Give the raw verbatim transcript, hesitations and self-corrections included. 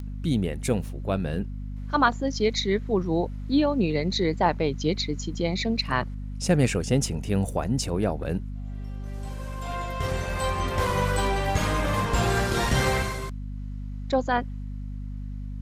避免政府关门。哈马斯挟持妇孺，已有女人质在被劫持期间生产。下面首先请听环球要闻。周三，